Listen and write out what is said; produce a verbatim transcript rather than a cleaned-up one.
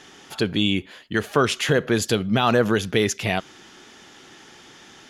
to be your first trip is to Mount Everest base camp.